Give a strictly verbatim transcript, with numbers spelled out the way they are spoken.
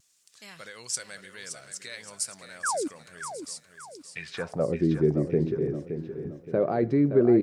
Yeah. But it also made me realise getting on someone else's Grand Prix it's just not as easy as you think it is. So I do believe